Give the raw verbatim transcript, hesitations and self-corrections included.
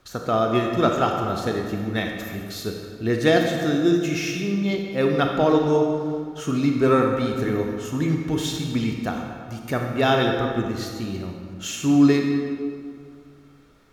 È stata addirittura tratta una serie tivù Netflix. L'esercito di dodici scimmie è un apologo sul libero arbitrio, sull'impossibilità di cambiare il proprio destino, sulle